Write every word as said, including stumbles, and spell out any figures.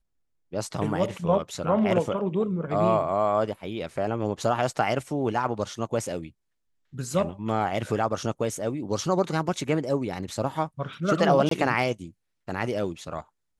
يا اسطى هم الواد عرفوا ترام بصراحه، ترام عرفوا. ولوتارو دول مرعبين. اه اه دي حقيقه فعلا، هم بصراحه يا اسطى عرفوا يلعبوا برشلونه كويس قوي. يعني هم بالظبط. عرفوا يلعبوا برشلونه كويس قوي، وبرشلونه برضه كان ماتش جامد قوي يعني بصراحه. برشلونه الشوط عمل الاولاني ماتش. كان عادي، كان عادي قوي بصراحه.